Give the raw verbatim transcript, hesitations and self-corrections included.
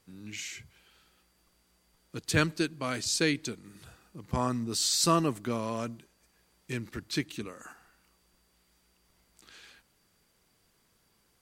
attempted by Satan upon the Son of God in particular.